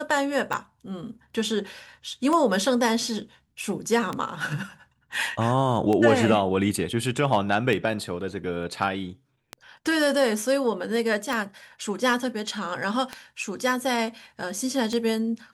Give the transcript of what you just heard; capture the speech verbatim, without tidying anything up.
半月吧，嗯，就是因为我们圣诞是暑假嘛。哦，我我知道，对我理解，就是正好南北半球的这个差异。对对对，所以我们那个假暑假特别长，然后暑假在呃新西兰这边